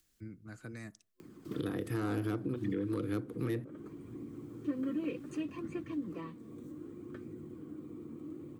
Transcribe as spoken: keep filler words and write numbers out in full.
อืมนะครับเนี่ยหลายทางครับหน่อยไปหมดครับเม็ด경로를 재탐색합니다.